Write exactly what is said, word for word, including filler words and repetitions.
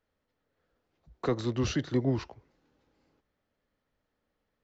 как задушить лягушку